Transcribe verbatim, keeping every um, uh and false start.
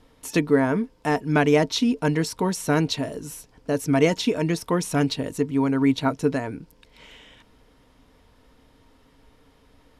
Instagram at mariachi underscore Sanchez. That's mariachi underscore Sanchez if you want to reach out to them.